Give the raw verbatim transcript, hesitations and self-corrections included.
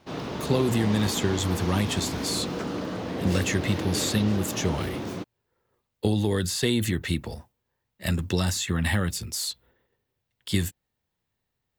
Clothe your ministers with righteousness, and let your people sing with joy. O Lord, save your people, and bless your inheritance. Give